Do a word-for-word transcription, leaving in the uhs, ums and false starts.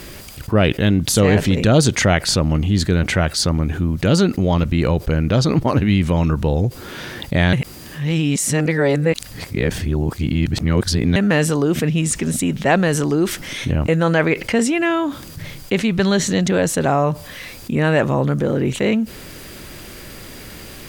Right. And so Sadly. if he does attract someone, he's going to attract someone who doesn't want to be open, doesn't want to be vulnerable. And he's integrated. If he will keep him as aloof, and he's going to see them as aloof, yeah. and they'll never get, because, you know, if you've been listening to us at all, you know that vulnerability thing.